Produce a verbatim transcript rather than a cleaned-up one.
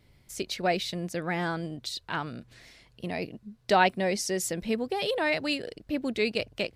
situations around, um, you know, diagnosis, and people get, you know, we people do get, get